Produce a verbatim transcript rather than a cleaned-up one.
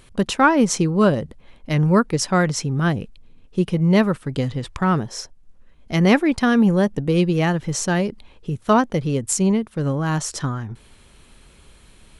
But try as he would, and work as hard as he might, he could never forget his promise. And every time he let the baby out of his sight, he thought that he had seen it for the last time.